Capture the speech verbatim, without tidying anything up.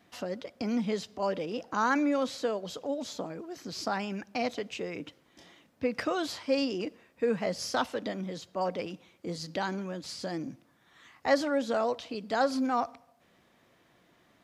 in his body, arm yourselves also with the same attitude, because he who has suffered in his body is done with sin. As a result, he does not